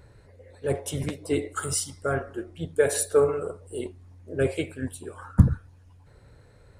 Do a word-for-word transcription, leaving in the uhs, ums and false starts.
L'activité principale de Pipestone est l'agriculture.